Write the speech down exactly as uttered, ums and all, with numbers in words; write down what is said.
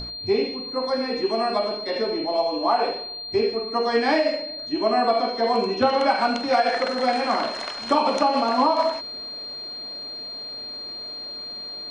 সেই পুত্ৰ কন্যাই জীৱনৰ বাটত কেতিয়াও বিফল হ'ব নোৱাৰে। সেই পুত্ৰ কন্যাই জীৱনৰ বাটত কেৱল নিজৰ বাবে শান্তি আয়ত্ত কৰিব এনে নহয়, দহজন মানুহক